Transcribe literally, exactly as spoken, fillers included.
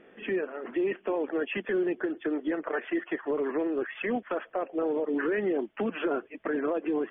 Действовал значительный контингент российских вооруженных сил со штатным вооружением. Тут же и производилась